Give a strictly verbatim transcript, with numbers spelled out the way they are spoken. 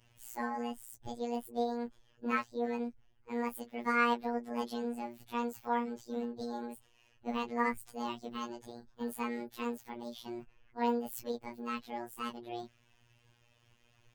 soulless, pitiless being, not human, unless it revived old legends of transformed human beings who had lost their humanity in some transformation or in the sweep of natural savagery.